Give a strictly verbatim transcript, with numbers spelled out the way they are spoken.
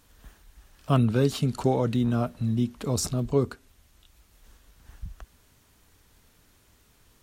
An welchen Koordinaten liegt Osnabrück?